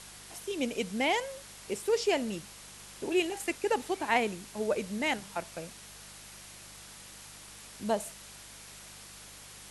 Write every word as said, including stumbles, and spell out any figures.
نفسي من ادمان السوشيال ميديا. تقولي لنفسك كده بصوت عالي، هو ادمان حرفيا. بس